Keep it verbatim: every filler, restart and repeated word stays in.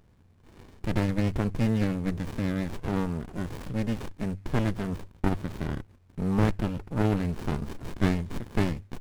Today we continue with the series on a Swedish intelligence officer, Michael Rawlinson, face to face.